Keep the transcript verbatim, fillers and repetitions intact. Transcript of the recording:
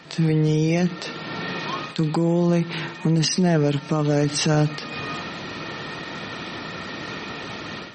Viņi iet, tu guli, un es nevaru pavaicāt.